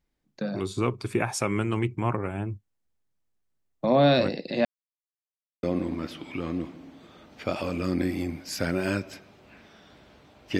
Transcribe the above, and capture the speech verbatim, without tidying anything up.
ده بالظبط، في احسن منه مية مرة يعني. هو يعني و مسئولان و فعالان این صنعت